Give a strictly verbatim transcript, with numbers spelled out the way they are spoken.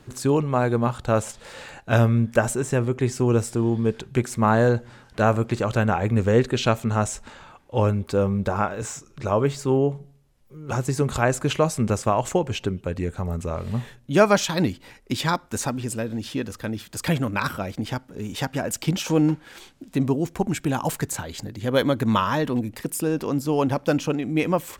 Produktion mal gemacht hast, ähm, das ist ja wirklich so, dass du mit Big Smile da wirklich auch deine eigene Welt geschaffen hast. Und ähm, da ist, glaube ich, so, hat sich so ein Kreis geschlossen. Das war auch vorbestimmt bei dir, kann man sagen, ne? Ja, wahrscheinlich. Ich habe, das habe ich jetzt leider nicht hier, das kann ich, das kann ich noch nachreichen. Ich habe ich hab ja als Kind schon den Beruf Puppenspieler aufgezeichnet. Ich habe ja immer gemalt und gekritzelt und so und habe dann schon mir immer